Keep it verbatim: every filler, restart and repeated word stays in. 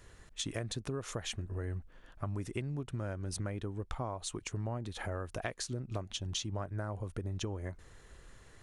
She entered the refreshment room, and with inward murmurs made a repast which reminded her of the excellent luncheon she might now have been enjoying.